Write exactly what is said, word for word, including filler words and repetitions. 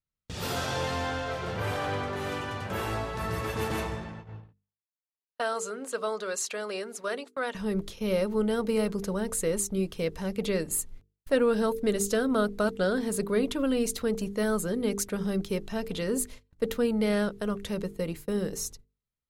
Thousands of older Australians waiting for at-home care will now be able to access new care packages. Federal Health Minister Mark Butler has agreed to release twenty thousand extra home care packages between now and October thirty-first.